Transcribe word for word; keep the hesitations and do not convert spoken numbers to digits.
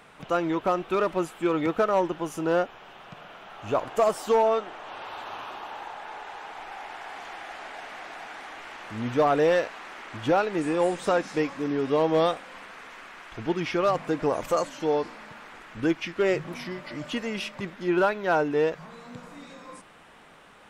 Buradan Gökhan Töre pas istiyor. Gökhan aldı pasını. Jartason. Mücadele gelmedi. Offside bekleniyordu ama topu dışarı attı Jartason. Dakika yetmiş üç. iki değişiklik birden geldi.